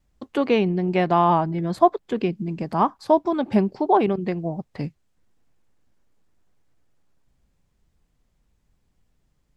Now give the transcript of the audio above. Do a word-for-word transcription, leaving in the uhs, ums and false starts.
쪽에 있는 게 나아? 아니면 서부 쪽에 있는 게 나아? 서부는 밴쿠버 이런 데인 것 같아.